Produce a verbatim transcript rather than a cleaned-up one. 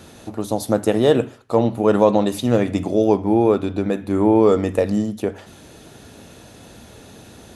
au sens matériel, comme on pourrait le voir dans les films avec des gros robots euh, de deux mètres de haut, euh, métalliques.